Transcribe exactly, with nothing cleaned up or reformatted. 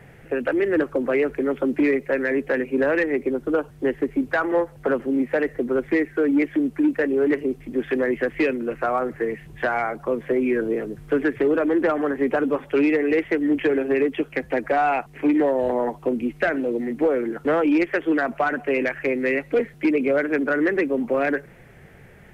pero también de los compañeros que no son pibes y están en la lista de legisladores, de que nosotros necesitamos profundizar este proceso y eso implica niveles de institucionalización de los avances ya conseguidos, digamos. Entonces seguramente vamos a necesitar construir en leyes muchos de los derechos que hasta acá fuimos conquistando como pueblo, ¿no? Y esa es una parte de la agenda, y después tiene que ver centralmente con poder